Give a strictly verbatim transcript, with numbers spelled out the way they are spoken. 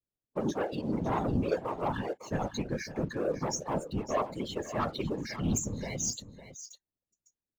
Unter ihnen waren mehrere halbfertige Stücke, was auf die örtliche Fertigung schließen lässt.